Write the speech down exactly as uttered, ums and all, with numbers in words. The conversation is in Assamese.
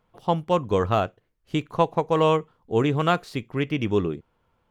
সম্পদ গঢ়াত শিক্ষকসকলৰ অৰিহণাক স্বীকৃতি দিবলৈ